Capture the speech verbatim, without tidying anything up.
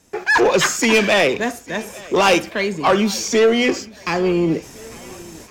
for a C M A. That's that's like that's crazy. Are you serious? I mean,